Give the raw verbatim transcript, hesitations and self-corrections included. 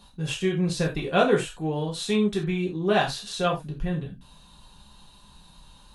The students at the other school seemed to be less self-dependent.